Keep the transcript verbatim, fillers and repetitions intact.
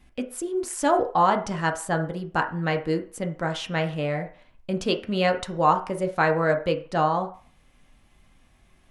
It seems so odd to have somebody button my boots and brush my hair and take me out to walk as if I were a big doll.